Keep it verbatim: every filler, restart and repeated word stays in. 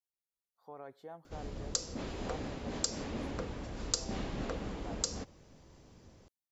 خوراکی هم خریده.